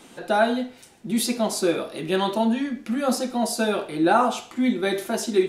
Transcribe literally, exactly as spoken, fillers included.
La taille du séquenceur. Et bien entendu, plus un séquenceur est large, plus il va être facile à utiliser.